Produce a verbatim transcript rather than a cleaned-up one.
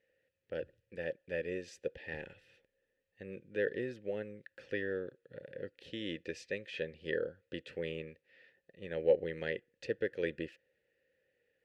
but that that is the path. And there is one clear uh, key distinction here between, you know, what we might typically be